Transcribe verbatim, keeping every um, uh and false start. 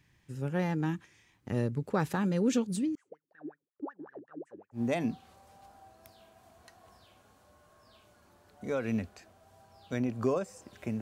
Vraiment, euh, beaucoup à faire. Mais aujourd'hui... Then, you are in it. When it goes, it can